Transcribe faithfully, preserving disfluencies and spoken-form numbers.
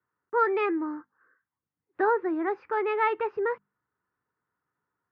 本年もどうぞよろしくお願いいたします。